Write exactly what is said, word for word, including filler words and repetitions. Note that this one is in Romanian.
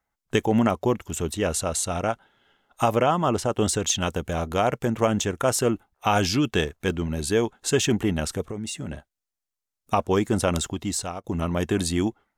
De comun acord cu soția sa, Sara, Avraam a lăsat-o însărcinată pe Agar pentru a încerca să-l ajute pe Dumnezeu să-și împlinească promisiunea. Apoi, când s-a născut Isaac, un an mai târziu,